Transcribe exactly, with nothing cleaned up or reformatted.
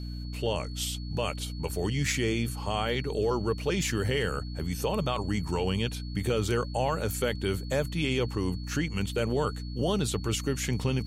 Plugs. But before you shave, hide, or replace your hair, have you thought about regrowing it? Because there are effective F D A-approved treatments that work. One is a prescription clinically